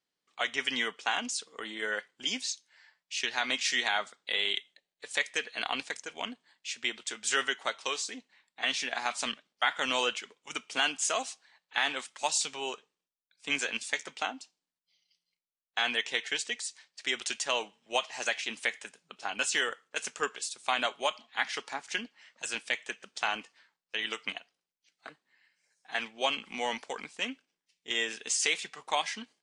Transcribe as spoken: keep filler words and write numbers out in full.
are given your plants or your leaves should have, make sure you have a affected and unaffected one. You should be able to observe it quite closely, and you should have some background knowledge of the plant itself and of possible things that infect the plant and their characteristics to be able to tell what has actually infected the plant. That's your that's the purpose, to find out what actual pathogen has infected the plant that you're looking at. Right? And one more important thing is a safety precaution